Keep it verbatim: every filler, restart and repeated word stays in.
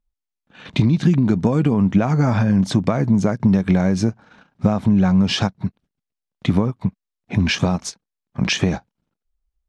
Die niedrigen Gebäude und Lagerhallen zu beiden Seiten der Gleise warfen lange Schatten. Die Wolken hingen schwarz und schwer.